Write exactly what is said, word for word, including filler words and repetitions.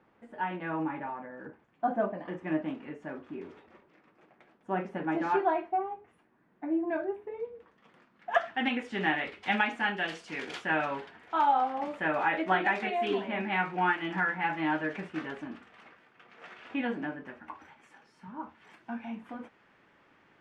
I know my daughter Let's open that. is going to think is so cute. So like I said, my daughter... Does she like bags? Are you noticing? I think it's genetic. And my son does too, so... Oh. So I like I could see him have one and her have the other because he doesn't... He doesn't know the difference. Oh, that's so soft. Okay, so let's...